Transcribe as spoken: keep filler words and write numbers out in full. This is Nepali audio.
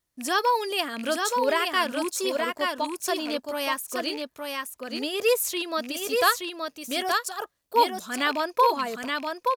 जब उनले हाम्रो छोराका रुचिहरूका पक्ष लिने प्रयास गरिन्, मेरी श्रीमतीसित मेरो चर्को भनाभन पो भयो।